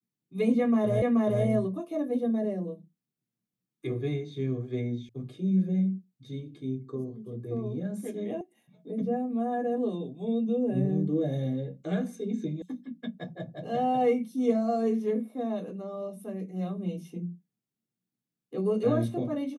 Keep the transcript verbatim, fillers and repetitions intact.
Verde, amarelo, Ai, amarelo. Qual que era verde, e amarelo? eu vejo, eu vejo o que vem, de que cor Sim, que cor poderia ser. poderia? Verde, amarelo, o mundo O é. mundo é. Ah, sim, sim. Ai, que ódio, cara. Nossa, realmente. Eu, go- eu Ai, acho que eu pô. parei de